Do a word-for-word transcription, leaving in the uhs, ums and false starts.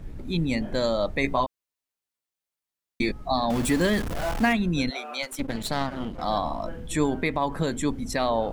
一年的背包。呃，我觉得那一年里面基本上呃，就背包客就比较